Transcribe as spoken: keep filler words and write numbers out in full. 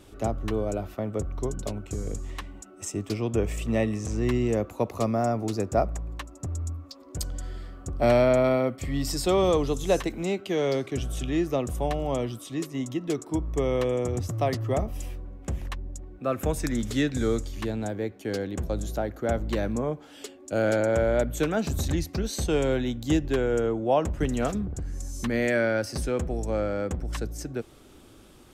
étape là, à la fin de votre couple. Donc, euh, essayez toujours de finaliser euh, proprement vos étapes. Euh, puis c'est ça, aujourd'hui la technique euh, que j'utilise, dans le fond, euh, j'utilise des guides de coupe euh, Stylecraft. Dans le fond, c'est les guides là, qui viennent avec euh, les produits Stylecraft Gamma. Euh, habituellement, j'utilise plus euh, les guides euh, Wall Premium, mais euh, c'est ça pour, euh, pour ce type de...